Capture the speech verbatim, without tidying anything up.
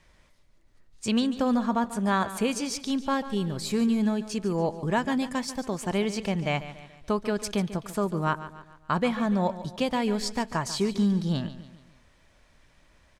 自民党の派閥が政治資金パーティーの収入の一部を裏金化したとされる事件で、東京地検特捜部は安倍派の池田義孝衆議院議員、